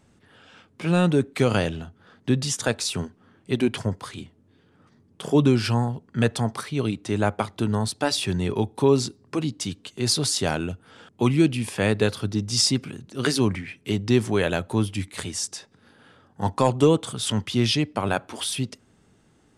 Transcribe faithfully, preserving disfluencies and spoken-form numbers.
Plein de querelles, de distractions et de tromperies. Trop de gens mettent en priorité l'appartenance passionnée aux causes politiques et sociales, au lieu du fait d'être des disciples résolus et dévoués à la cause du Christ. Encore d'autres sont piégés par la poursuite